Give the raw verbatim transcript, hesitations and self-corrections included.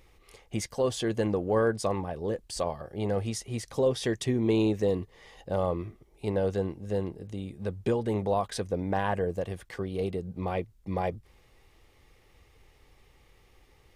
He's closer than the words on my lips are. You know, he's he's closer to me than um, you know than than the the building blocks of the matter that have created my my